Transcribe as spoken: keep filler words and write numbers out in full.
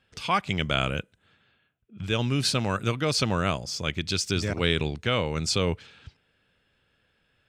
talking about it, they'll move somewhere. They'll go somewhere else. Like it just is yeah. the way it'll go. And so